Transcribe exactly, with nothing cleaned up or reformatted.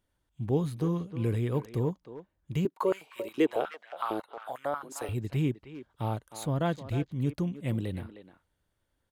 ᱵᱳᱥ ᱫᱚ ᱞᱟᱹᱲᱦᱟᱹᱭ ᱚᱠᱛᱚ ᱰᱷᱤᱯ ᱠᱚᱭ ᱦᱤᱨᱤ ᱞᱮᱫᱟ ᱟᱨ ᱚᱱᱟ ᱥᱚᱦᱤᱫᱽ ᱰᱷᱤᱯ ᱟᱨ ᱥᱣᱚᱨᱟᱡᱽ ᱰᱷᱤᱯ ᱧᱩᱛᱩᱢ ᱮᱢ ᱞᱮᱱᱟ ᱾